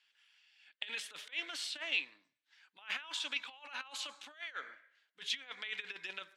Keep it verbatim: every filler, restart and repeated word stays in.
And it's the famous saying, my house shall be called a house of prayer, but you have made it a den of